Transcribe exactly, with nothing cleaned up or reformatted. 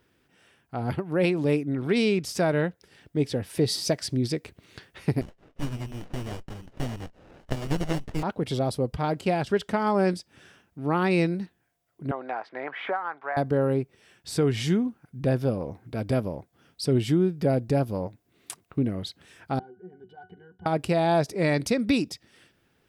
Uh, Ray Leighton Reed Sutter makes our fish sex music. Which is also a podcast. Rich Collins, Ryan, no last name, Sean Bradbury, Soju Devil, da Devil, Soju da Devil, who knows? Uh, the Jock and Nerd podcast, and Tim Beat.